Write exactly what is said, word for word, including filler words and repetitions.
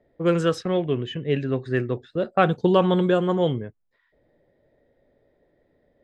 organizasyon olduğunu düşün elli dokuz elli dokuzda. Hani kullanmanın bir anlamı olmuyor.